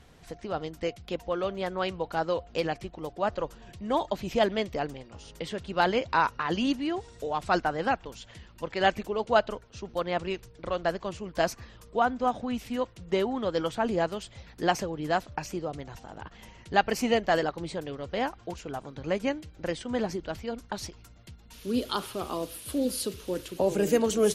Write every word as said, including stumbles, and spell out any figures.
efectivamente, que Polonia no ha invocado el artículo cuatro, no oficialmente al menos. Eso equivale a alivio o a falta de datos, porque el artículo cuatro supone abrir ronda de consultas cuando, a juicio de uno de los aliados, la seguridad ha sido amenazada. La presidenta de la Comisión Europea, Ursula von der Leyen, resume la situación así. Ofrecemos nuestro